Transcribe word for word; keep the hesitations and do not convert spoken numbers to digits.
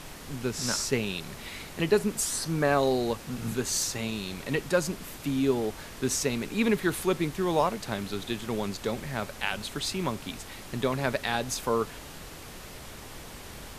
the no. same. And it doesn't smell mm-hmm. the same. And it doesn't feel the same. And even if you're flipping through, a lot of times those digital ones don't have ads for sea monkeys and don't have ads for